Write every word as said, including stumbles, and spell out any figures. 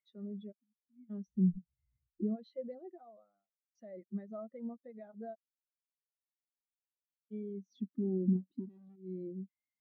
fechando o dia com a criança. E eu achei bem legal a série, mas ela tem uma pegada, tipo, uma pira de